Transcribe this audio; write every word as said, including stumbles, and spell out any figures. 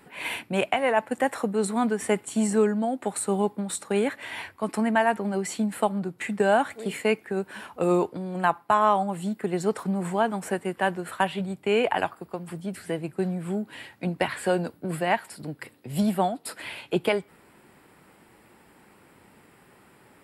Mais elle, elle a peut-être besoin de cet isolement pour se reconstruire. Quand on est malade, on a aussi une forme de pudeur qui oui. fait qu'on euh, n'a pas envie que les autres nous voient dans cet état de fragilité, alors que, comme vous dites, vous avez connu, vous, une personne ouverte, donc vivante, et qu'elle